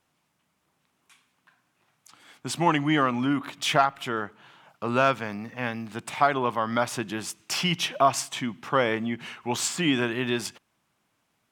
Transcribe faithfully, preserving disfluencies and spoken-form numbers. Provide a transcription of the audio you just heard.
This morning we are in Luke chapter eleven, and the title of our message is Teach Us to Pray. And you will see that it is